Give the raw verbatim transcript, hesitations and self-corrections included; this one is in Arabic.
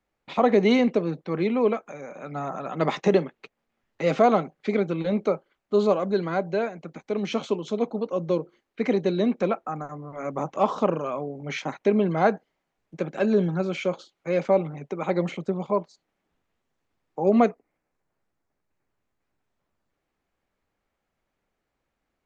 الحركه دي انت بتوري له لا، انا انا أنا بحترمك. هي فعلا فكره اللي انت تظهر قبل الميعاد ده، انت بتحترم الشخص اللي قصادك وبتقدره. فكره اللي انت لا انا هتاخر او مش هحترم الميعاد، انت بتقلل من هذا الشخص. هي فعلا هي بتبقى حاجه مش لطيفه خالص. وهم